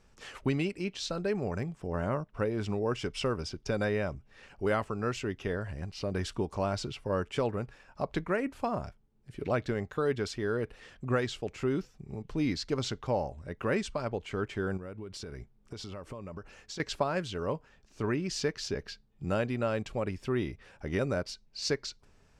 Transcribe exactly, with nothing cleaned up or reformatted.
We meet each Sunday morning for our praise and worship service at ten a.m. We offer nursery care and Sunday school classes for our children up to grade five. If you'd like to encourage us here at Graceful Truth, please give us a call at Grace Bible Church here in Redwood City. This is our phone number, six five zero, three six six, nine nine two three. Again, that's six